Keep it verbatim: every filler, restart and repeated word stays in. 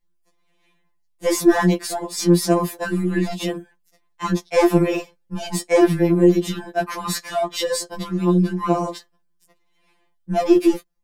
This man exalts himself over religion, and every means every religion across cultures and around the world. Many people